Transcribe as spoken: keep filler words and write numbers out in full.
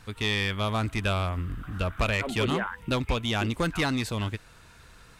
che va avanti da, da parecchio, da no? Da un po' di anni. Quanti anni sono che